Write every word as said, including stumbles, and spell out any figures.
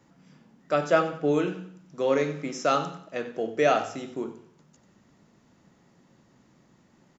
Kacang Pool Goreng Pisang and Popiah Seafood